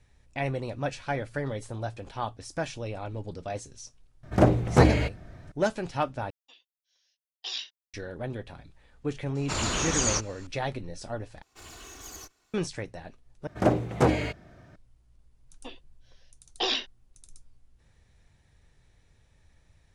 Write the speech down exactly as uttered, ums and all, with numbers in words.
animating at much higher frame rates than left and top, especially on mobile devices. Secondly, left and top values at render time, which can lead to jittering or jaggedness artifacts. To demonstrate that,